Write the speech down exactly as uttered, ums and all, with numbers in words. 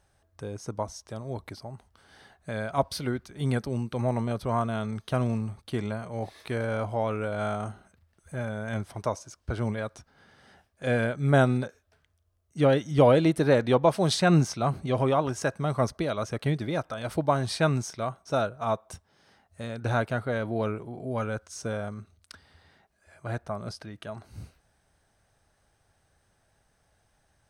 Sebastian Åkesson. Eh, absolut, inget ont om honom. Jag tror han är en kanonkille och eh, har eh, en fantastisk personlighet. Eh, men jag, jag är lite rädd. Jag bara får en känsla. Jag har ju aldrig sett människan spela så jag kan ju inte veta. Jag får bara en känsla så här, att eh, det här kanske är vår årets eh, vad heter han, Österrikan?